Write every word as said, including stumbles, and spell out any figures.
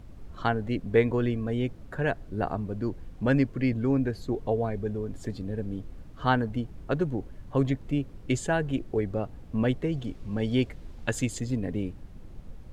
ꯍꯥꯟꯅꯗꯤ ꯕꯦꯡꯒꯣꯂꯤ ꯃꯌꯦꯛ ꯈꯔ ꯂꯥꯛꯑꯝꯕꯗꯨ ꯃꯅꯤꯄꯨꯔꯤ ꯂꯣꯟꯗꯁꯨ ꯑꯋꯥꯏꯕ ꯂꯣꯟ ꯁꯤꯖꯤꯟꯅꯔꯝꯃꯤ ꯍꯥꯟꯅꯗꯤ ꯑꯗꯨꯕꯨ ꯍꯧꯖꯤꯛꯇꯤ ꯏꯁꯥꯒꯤ ꯑꯣꯏꯕ ꯃꯩꯇꯩꯒꯤ ꯃꯌꯦꯛ ꯑꯁꯤ ꯁꯤꯖꯤꯟꯅꯔꯦ꯫